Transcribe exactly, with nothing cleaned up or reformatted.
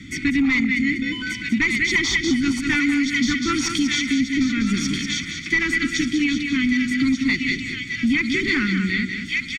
Eksperymenty bez przeszkód zostały do polskich szkół wprowadzone. Teraz oczekuję od Pani konkretów. Jakie ranne